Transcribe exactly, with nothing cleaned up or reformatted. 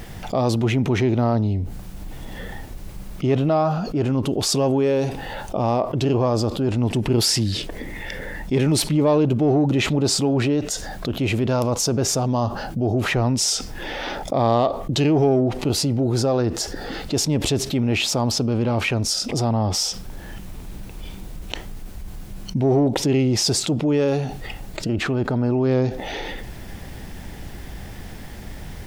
a s Božím požehnáním. Jedna jednotu oslavuje a druhá za tu jednotu prosí. Jeden uspívá lid Bohu, když mu jde sloužit, totiž vydávat sebe sama Bohu v šanc. A druhou prosí Bůh za lid, těsně předtím, než sám sebe vydá v šanc za nás. Bohu, který sestupuje, který člověka miluje,